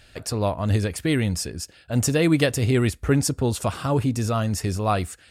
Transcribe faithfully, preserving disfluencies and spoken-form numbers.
a lot on his experiences. And today we get to hear his principles for how he designs his life